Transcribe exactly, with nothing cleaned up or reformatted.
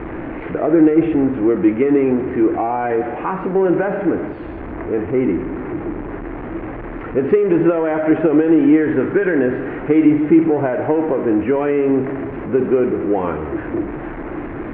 The other nations were beginning to eye possible investments in Haiti. It seemed as though after so many years of bitterness, Haiti's people had hope of enjoying the good wine.